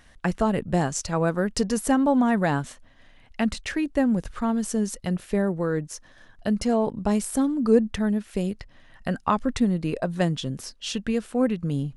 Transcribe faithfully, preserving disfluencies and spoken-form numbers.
I thought it best, however, to dissemble my wrath, and to treat them with promises and fair words, until, by some good turn of fate, an opportunity of vengeance should be afforded me.